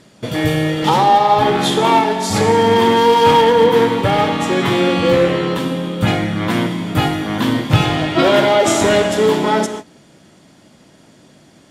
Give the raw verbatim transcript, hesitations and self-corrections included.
I tried so not to give in, but I said to myself,